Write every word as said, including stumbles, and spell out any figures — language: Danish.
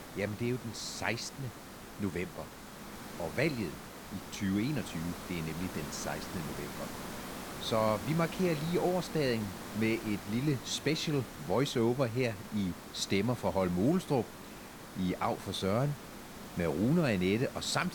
Jamen, det er jo den sekstende november. Og valget i tyve enogtyve, det er nemlig den sekstende november. Så vi markerer lige årsdagen med et lille special voiceover her i Stemmer fra Holme-Olstrup i Av for Søren med Rune og Annette, og samtidig